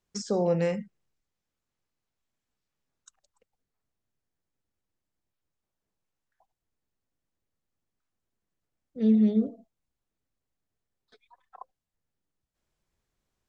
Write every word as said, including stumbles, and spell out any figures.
Pessoa, né? Uhum.